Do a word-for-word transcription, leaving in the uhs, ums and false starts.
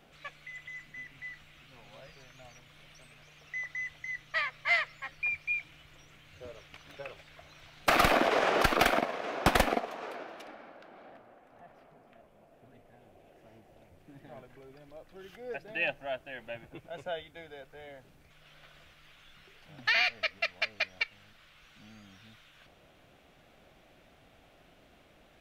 Probably blew them up pretty good. That's death right there, baby. That's how you do that there.